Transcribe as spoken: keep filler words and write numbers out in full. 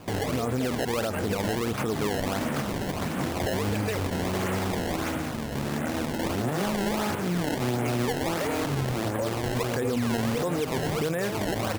No, es un poco de fino, muy bien, solo puedo ganar. Porque hay un montón de posiciones.